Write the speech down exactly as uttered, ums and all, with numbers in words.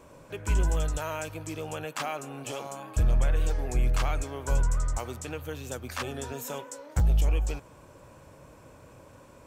To be the one, nah, I can be the one that call him joke. Can't nobody help it when your car get revoked. Always been the freshest, I be cleaner than soap. I control the business.